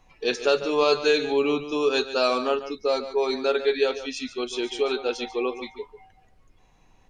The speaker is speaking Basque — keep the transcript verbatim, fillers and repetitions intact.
Estatu batek burutu eta onartutako indarkeria fisiko, sexual eta psikologiko.